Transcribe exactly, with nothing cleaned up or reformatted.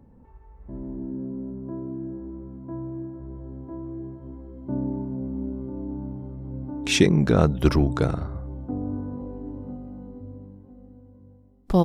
Księga druga. Po